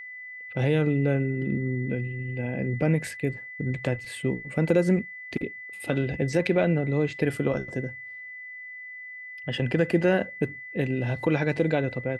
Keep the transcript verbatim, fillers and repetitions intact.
فهي ال ال ال البانكس كده اللي بتاعت السوق، فانت لازم ت... فالذكي بقى انه اللي هو يشتري في الوقت ده. عشان كده كده ال- ال- كل حاجة ترجع لطبيعتها.